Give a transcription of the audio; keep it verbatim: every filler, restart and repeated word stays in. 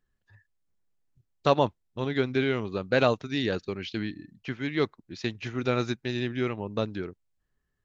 Tamam. Onu gönderiyorum o zaman. Bel altı değil ya, sonuçta bir küfür yok. Senin küfürden haz etmediğini biliyorum, ondan diyorum.